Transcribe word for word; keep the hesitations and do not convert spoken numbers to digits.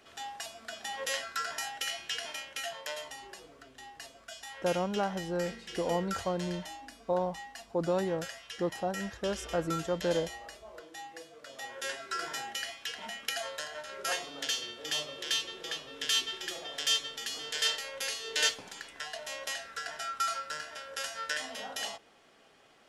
در آن لحظه دعا می‌خوانی آه خدایا لطفاً این خرس از اینجا بره.